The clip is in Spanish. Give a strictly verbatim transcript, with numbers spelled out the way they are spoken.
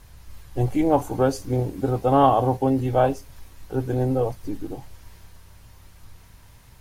En King of Wrestling derrotaron a Roppongi Vice reteniendo los títulos.